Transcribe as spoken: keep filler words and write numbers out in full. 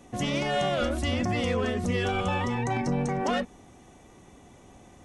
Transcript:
See you, see you with you.